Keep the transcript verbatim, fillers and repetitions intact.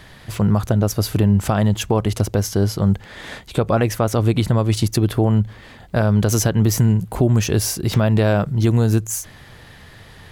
und macht dann das, was für den Verein jetzt sportlich das Beste ist. Und ich glaube, Alex war es auch wirklich nochmal wichtig zu betonen, ähm, dass es halt ein bisschen komisch ist. Ich meine, der Junge sitzt